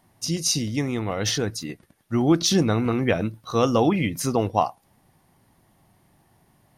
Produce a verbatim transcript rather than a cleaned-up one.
机器应用而设计，如智能能源和楼宇自动化。